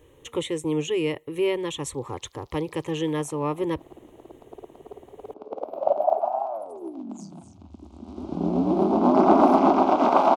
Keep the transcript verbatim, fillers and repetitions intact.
Ciężko się z nim żyje, wie nasza słuchaczka. Pani Katarzyna z Oławy na...